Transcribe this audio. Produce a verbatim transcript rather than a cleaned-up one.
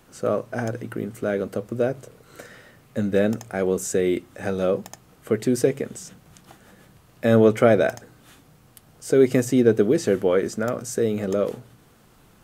So I'll add a green flag on top of that, and then I will say hello for two seconds, and we'll try that. So we can see that the wizard boy is now saying hello.